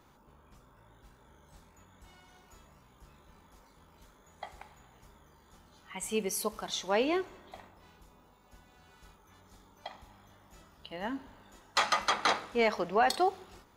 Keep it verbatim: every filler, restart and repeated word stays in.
هسيب السكر شويه كده ياخد وقته